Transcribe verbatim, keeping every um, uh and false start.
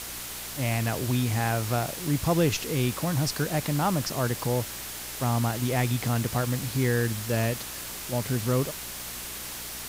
And uh, we have uh, republished a Cornhusker economics article from uh, the Ag Econ department here that Walters wrote